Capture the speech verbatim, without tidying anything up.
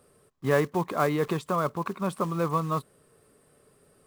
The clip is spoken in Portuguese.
E aí, por, aí a questão é, por que, que nós estamos levando nosso